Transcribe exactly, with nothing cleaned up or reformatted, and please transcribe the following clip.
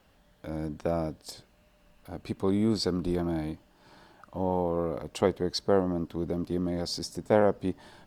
uh, that uh, people use M D M A or uh, try to experiment with M D M A-assisted therapy,